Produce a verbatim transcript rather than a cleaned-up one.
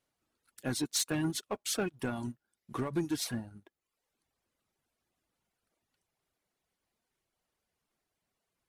as it stands upside down, grubbing the sand.